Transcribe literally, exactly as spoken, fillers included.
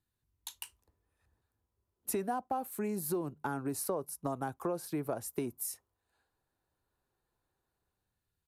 Tinapa Free Zone and Resort nọ na Cross River State.